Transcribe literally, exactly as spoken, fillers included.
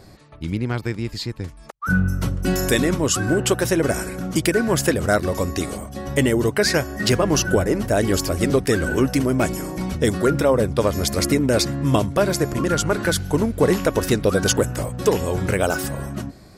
y mínimas de diecisiete. Tenemos mucho que celebrar y queremos celebrarlo contigo. En Eurocasa llevamos cuarenta años trayéndote lo último en baño. Encuentra ahora en todas nuestras tiendas mamparas de primeras marcas con un cuarenta por ciento de descuento. Todo un regalazo.